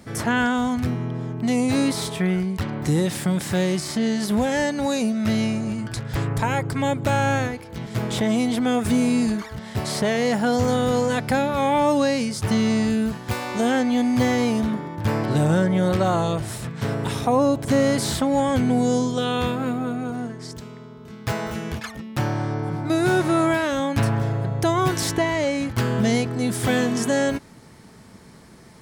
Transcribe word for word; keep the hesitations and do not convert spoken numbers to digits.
Town, new street, different faces when we meet. Pack my bag, change my view, say hello like I always do. Learn your name, learn your laugh, I hope this one will last. I move around, I don't stay, make new friends then